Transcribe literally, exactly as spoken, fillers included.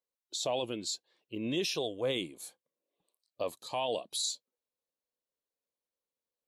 Sullivan's initial wave of call-ups